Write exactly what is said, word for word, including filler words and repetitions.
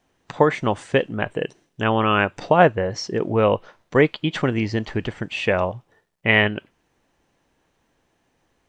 proportional fit method. Now when I apply this, it will break each one of these into a different shell and